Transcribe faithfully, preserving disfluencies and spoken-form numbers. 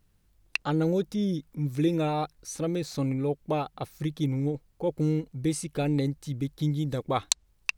Anangoti mvlenga srame sonilokpa Afriki nungo kokun besi kan nen ti bekingi dakpa.